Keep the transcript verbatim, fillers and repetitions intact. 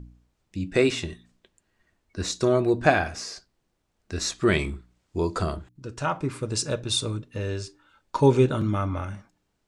Be patient. The storm will pass. The spring will come. The topic for this episode is COVID on my mind.